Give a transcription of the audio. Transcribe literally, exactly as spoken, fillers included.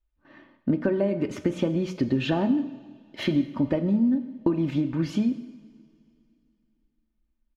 Mes collègues spécialistes de Jeanne, Philippe Contamine, Olivier Bouzy,